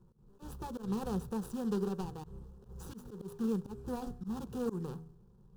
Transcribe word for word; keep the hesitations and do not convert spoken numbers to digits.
Esta llamada está siendo grabada. Si usted es cliente actual, marque uno.